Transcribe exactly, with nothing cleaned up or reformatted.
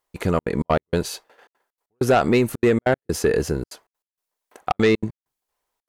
economic migrants. What does that mean for the American citizens? I mean,